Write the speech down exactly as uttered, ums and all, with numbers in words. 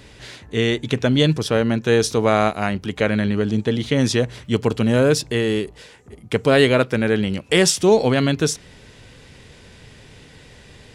Eh, y que también, pues obviamente esto va a implicar en el nivel de inteligencia y oportunidades eh, que pueda llegar a tener el niño. Esto, obviamente, es